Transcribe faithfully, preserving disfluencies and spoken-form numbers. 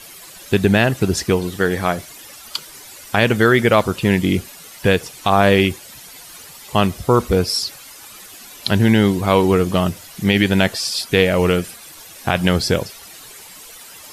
the demand for the skills was very high. I had a very good opportunity that I, on purpose, and who knew how it would have gone. Maybe the next day I would have had no sales.